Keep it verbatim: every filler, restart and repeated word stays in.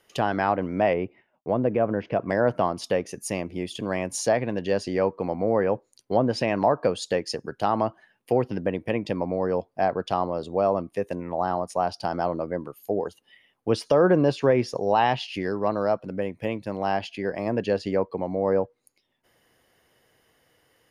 time out in May, won the Governor's Cup Marathon Stakes at Sam Houston, ran second in the Jesse Yoakum Memorial, won the San Marcos Stakes at Retama, fourth in the Benny Pennington Memorial at Retama as well, and fifth in an allowance last time out on November fourth. Was third in this race last year, runner-up in the Benny Pennington last year and the Jesse Yoakum Memorial.